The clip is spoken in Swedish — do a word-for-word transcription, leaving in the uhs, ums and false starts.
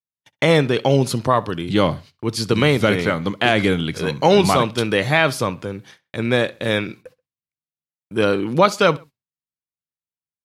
And they own some property. Ja. Which is the main Verkligen. thing. De äger liksom They own mark. something, they have something. And that, and the, what's the